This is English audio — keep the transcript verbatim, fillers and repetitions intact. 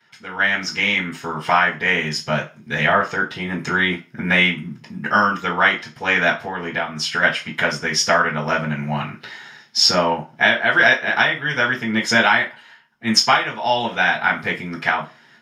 the Rams game for five days, but they are thirteen and three, and they earned the right to play that poorly down the stretch because they started eleven and one. So every I, I agree with everything Nick said. I, in spite of all of that, I'm picking the Cowboys.